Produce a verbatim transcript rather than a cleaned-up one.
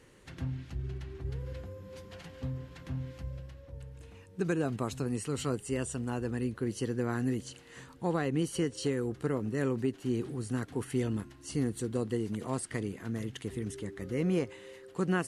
Dobar dan, poštovani slušalci, ja sam Nada Marinković-Radovanović. Ova emisija će u prvom delu biti u znaku filma. Sinoć su dodeljeni Oskari Američke filmske akademije. Kod nas